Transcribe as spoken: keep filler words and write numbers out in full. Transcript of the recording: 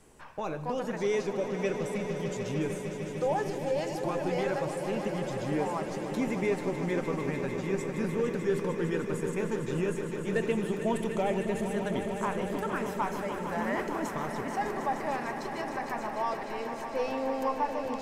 Olha, doze vezes com a primeira para cento e vinte dias. doze vezes com a primeira para cento e vinte dias. Ótimo. quinze vezes com a primeira para noventa dias. dezoito vezes com a primeira para sessenta dias. E ainda temos o Consto Card até sessenta mil. Ah, daí fica mais fácil ainda, né? Muito mais fácil. E sabe o que é bacana? Aqui dentro da Casa Móvel eles têm um apartamento